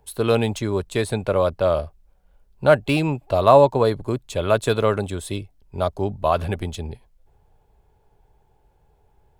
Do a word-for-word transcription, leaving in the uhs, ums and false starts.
సంస్థలోంచి వచ్చేసిన తర్వాత నా టీం తలా ఒక వైపుకు చెల్లాచెదరవడం చూసి నాకు బాధనిపించింది.